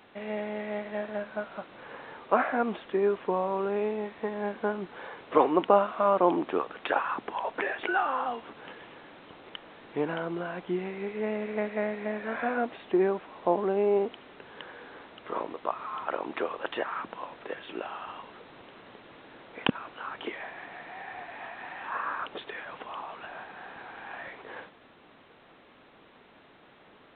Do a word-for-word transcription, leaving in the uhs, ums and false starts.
I'm still falling from the bottom to the top of this love. And I'm like, yeah, I'm still falling from the bottom to the top of this love. And I'm like, yeah, I'm still falling.